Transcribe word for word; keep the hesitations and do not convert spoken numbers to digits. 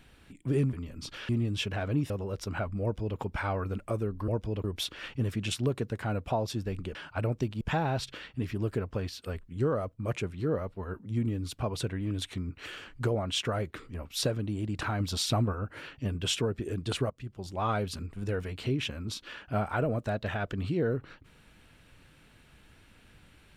in unions. Unions should have anything that lets them have more political power than other more political groups. And if you just look at the kind of policies they can get, I don't think he passed. And if you look at a place like Europe, much of Europe, where unions, public sector unions can go on strike, you know, seventy, eighty times a summer and destroy and disrupt people's lives and their vacations. Uh, I don't want that to happen here.